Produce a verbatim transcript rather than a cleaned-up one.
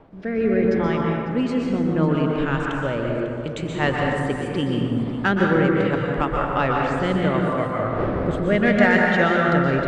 Very rare time, Rita's mum Nolene passed away in two thousand sixteen, and they were able to have a proper Irish send-off for her. But when her dad John died